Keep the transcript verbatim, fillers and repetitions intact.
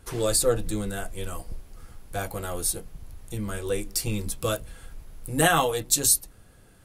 Cool. I started doing that, you know, back when I was in my late teens. But now it just,